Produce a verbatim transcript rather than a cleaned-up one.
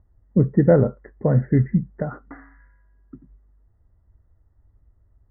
was developed by Fujita.